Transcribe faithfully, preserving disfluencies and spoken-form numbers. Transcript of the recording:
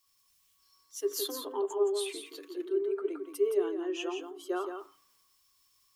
Cette sonde envoie ensuite les données collectées à un agent via